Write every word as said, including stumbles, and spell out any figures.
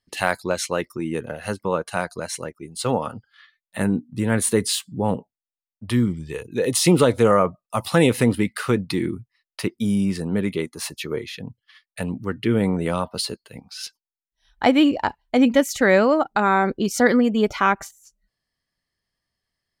attack less likely, a Hezbollah attack less likely, and so on. And the United States won't do this. It seems like there are, are plenty of things we could do to ease and mitigate the situation, and we're doing the opposite things. I think I think that's true. Um, certainly, the attacks